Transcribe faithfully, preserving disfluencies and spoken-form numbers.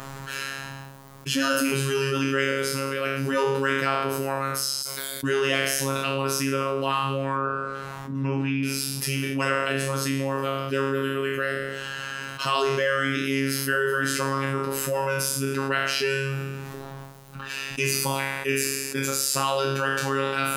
Shell team's really, really great in this movie. Like, real breakout performance. Really excellent. I want to see them a lot more movies, T V, whatever. I just want to see more of them. They're really, really great. Halle Berry is very, very strong in her performance. The direction is fine. It's, it's a solid directorial effort.